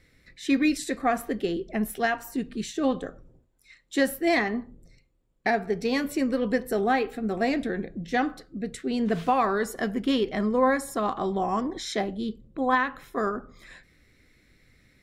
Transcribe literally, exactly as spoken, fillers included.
She reached across the gate and slapped Suki's shoulder. Just then, of the dancing little bits of light from the lantern jumped between the bars of the gate, and Laura saw a long, shaggy, black fur